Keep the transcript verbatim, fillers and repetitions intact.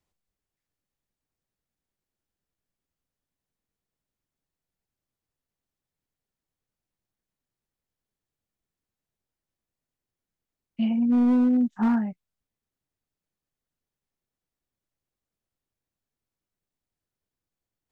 ええ、はい。